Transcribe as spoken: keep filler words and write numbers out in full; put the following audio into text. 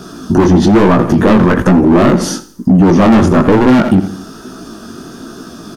Posició vertical rectangulars, llosanes de pedra i